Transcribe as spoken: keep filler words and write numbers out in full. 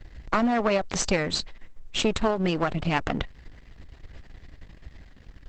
On our way up the stairs, she told me what had happened.